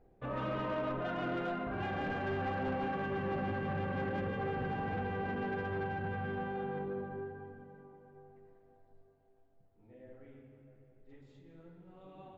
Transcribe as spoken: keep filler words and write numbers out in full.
Mary, did you know